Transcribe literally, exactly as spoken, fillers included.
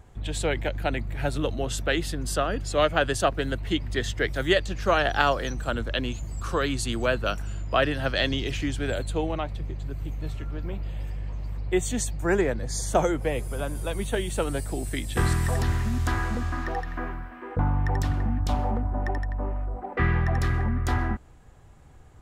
just so it kind of has a lot more space inside. So I've had this up in the Peak District. I've yet to try it out in kind of any crazy weather, but I didn't have any issues with it at all when I took it to the Peak District with me. It's just brilliant. It's so big. But then let me show you some of the cool features.